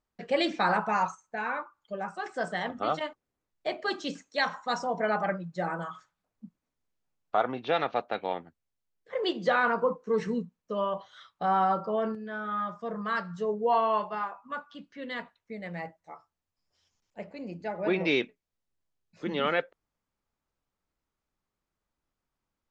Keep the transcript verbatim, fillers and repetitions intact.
perché lei fa la pasta con la salsa Ah. semplice e poi ci schiaffa sopra la parmigiana. Parmigiana fatta come? Parmigiana col prosciutto, eh, con eh, formaggio, uova, ma chi più ne ha più ne metta. E quindi già quello... Quindi, quindi non è